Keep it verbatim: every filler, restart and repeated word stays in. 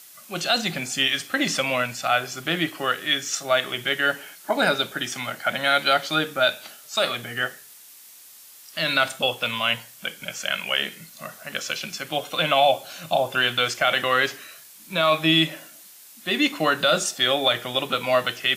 which as you can see is pretty similar in size. The Baby Core is slightly bigger, probably has a pretty similar cutting edge actually, but slightly bigger. And that's both in length, thickness, and weight, or I guess I shouldn't say both, in all, all three of those categories. Now the Baby Core does feel like a little bit more of a K